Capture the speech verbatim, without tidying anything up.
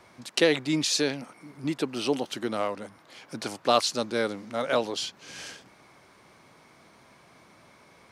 De kerkdiensten niet op de zondag te kunnen houden en te verplaatsen naar, derde, naar elders.